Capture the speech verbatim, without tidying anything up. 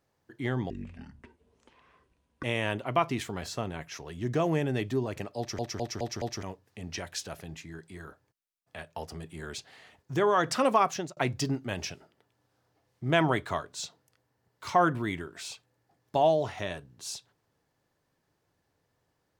ear mold. And I bought these for my son, actually. You go in and they do like an ultra, ultra, ultra, ultra, ultra, don't inject stuff into your ear at Ultimate Ears. There are a ton of options I didn't mention. Memory cards, card readers, ball heads,